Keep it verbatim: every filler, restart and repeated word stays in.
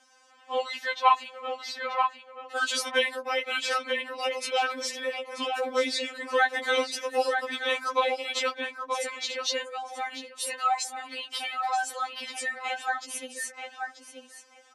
Only if you're talking about this, you're talking about purchase the Baker Bite H M Baker Bite today in the city. There's all the ways you can crack the code to the full equity Baker Bite H M Baker Bite H M Baker Bite H M Baker Bite H M Baker Bite